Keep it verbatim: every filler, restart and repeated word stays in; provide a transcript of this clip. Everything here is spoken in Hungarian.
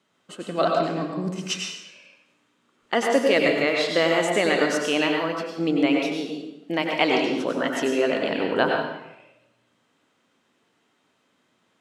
És hogyha valaki nem aggódik. Ez tök érdekes, de ez tényleg az kéne, hogy mindenkinek elég információja legyen róla.